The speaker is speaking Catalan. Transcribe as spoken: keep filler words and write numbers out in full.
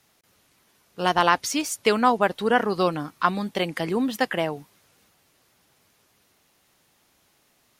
La de l'absis té una obertura rodona amb un trencallums de creu.